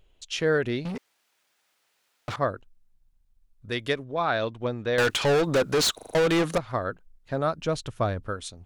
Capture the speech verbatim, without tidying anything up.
charity, heart. They get wild when they are told that this quality of the heart cannot justify a person.